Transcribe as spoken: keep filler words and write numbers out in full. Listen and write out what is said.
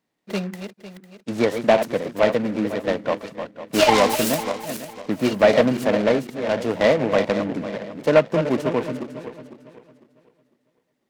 Yes, that's correct. Vitamin D जैसा topic ये सही ऑप्शन है क्योंकि विटामिन सनलाइट जो है वो विटामिन डी है। चलो अब तुम पूछो क्वेश्चन।